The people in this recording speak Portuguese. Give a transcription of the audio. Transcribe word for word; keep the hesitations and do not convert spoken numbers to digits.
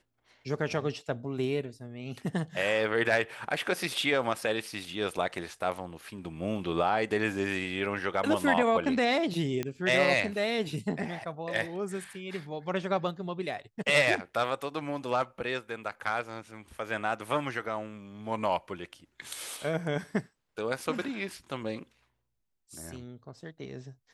Jogar jogos de tabuleiro também. É verdade. Acho que eu assistia uma série esses dias lá que eles estavam no fim do mundo lá e daí eles decidiram jogar No Fear the Walking Monopoly. Dead, no Fear the Walking É, Dead. Acabou a é, luz, assim, ele volta. Bora jogar banco imobiliário. é. Tava todo mundo lá preso dentro da casa, sem fazer nada. Vamos jogar um Monopoly aqui. Aham. Então é sobre isso também, né? Sim, com certeza.